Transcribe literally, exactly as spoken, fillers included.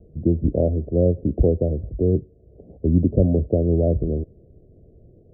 He gives you all his love. He pours out his spirit, and you become more stronger, wiser, and